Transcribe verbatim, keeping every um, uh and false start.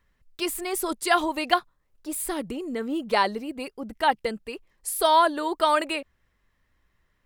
ਕਿਸ ਨੇ ਸੋਚਿਆ ਹੋਵੇਗਾ ਕੀ ਸਾਡੀ ਨਵੀਂ ਗੈਲਰੀ ਦੇ ਉਦਘਾਟਨ 'ਤੇ ਸੌ ਲੋਕ ਆਉਣਗੇ?